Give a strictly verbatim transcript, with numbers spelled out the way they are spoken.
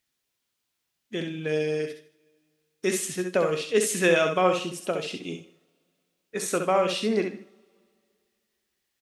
ال اس ستة وعشرين اس أربعة وعشرين ستة وعشرين ايه اس أربعة وعشرين ال...